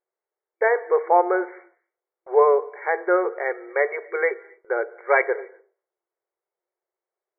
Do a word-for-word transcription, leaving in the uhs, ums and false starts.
Bad performance will handle and manipulate the dragon.